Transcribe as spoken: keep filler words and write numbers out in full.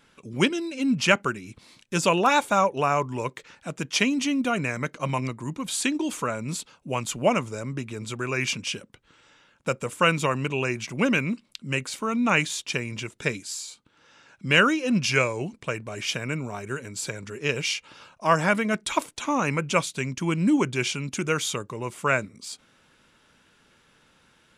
Women in Jeopardy is a laugh-out-loud look at the changing dynamic among a group of single friends once one of them begins a relationship. That the friends are middle-aged women makes for a nice change of pace. Mary and Joe, played by Shannon Ryder and Sandra Ish, are having a tough time adjusting to a new addition to their circle of friends.